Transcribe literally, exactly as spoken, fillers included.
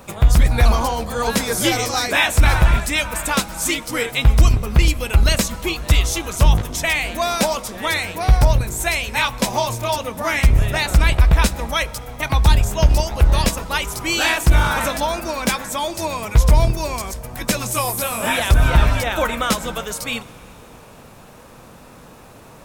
Spitting at my homegirl via satellite. Yeah, last night what we did was top secret, and you wouldn't believe it unless you peeped it. She was off the chain, what? all terrain, what? all insane. Alcohol stalled the rain. Last night I copped the right, had my body slow mo with thoughts of light speed. Last night was a long one, I was on one, a strong one, until it's all done. We out, we out, we out. forty miles over the speed.